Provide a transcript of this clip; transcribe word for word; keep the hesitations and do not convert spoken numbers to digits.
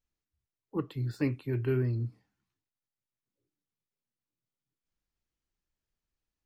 What do you think you're doing?